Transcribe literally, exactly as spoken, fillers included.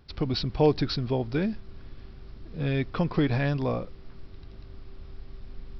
There's probably some politics involved there. Uh, concrete handler.